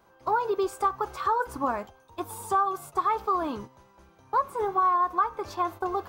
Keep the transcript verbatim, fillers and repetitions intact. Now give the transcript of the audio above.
only to be stuck with Toadsworth. It's so stifling. Once in a while, I'd like the chance to look